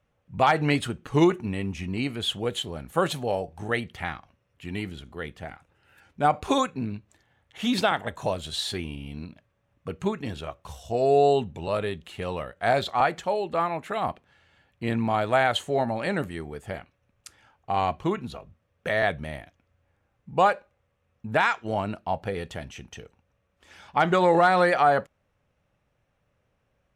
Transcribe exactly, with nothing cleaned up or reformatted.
Biden meets with Putin in Geneva, Switzerland. First of all, great town. Geneva's a great town. Now, Putin, he's not going to cause a scene, but Putin is a cold-blooded killer, as I told Donald Trump in my last formal interview with him. Uh, Putin's a bad man. But that one I'll pay attention to. I'm Bill O'Reilly. I